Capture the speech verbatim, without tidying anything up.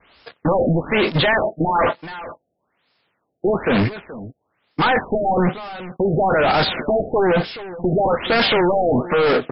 No, you see, Jack, now, now, listen, listen. My son, he's got a, a special, he's got a special role for,